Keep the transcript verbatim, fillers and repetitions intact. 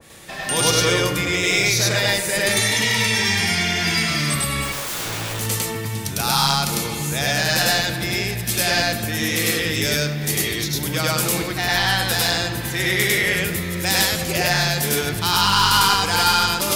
Mosolyogni mégsem egyszerű, látod, szerelem, mit tettél, jött és ugyanúgy elmentél, nem kell több